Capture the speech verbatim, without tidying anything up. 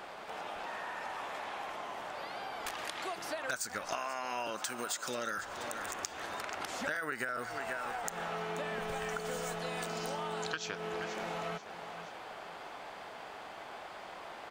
That's a go. Oh, too much clutter. There we go. There we go. Good shit. Good shit.